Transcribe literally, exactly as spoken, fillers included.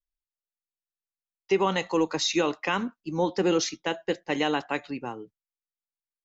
Té bona col·locació al camp i molta velocitat per tallar l'atac rival.